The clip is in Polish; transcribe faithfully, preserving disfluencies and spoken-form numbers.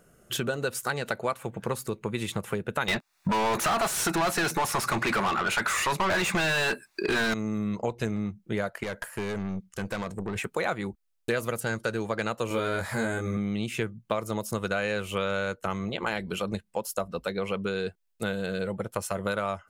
czy będę w stanie tak łatwo po prostu odpowiedzieć na twoje pytanie, bo cała ta sytuacja jest mocno skomplikowana. Wiesz, jak już rozmawialiśmy ym, o tym, jak, jak ym, ten temat w ogóle się pojawił, to ja zwracałem wtedy uwagę na to, że ym, mi się bardzo mocno wydaje, że tam nie ma jakby żadnych podstaw do tego, żeby y, Roberta Sarvera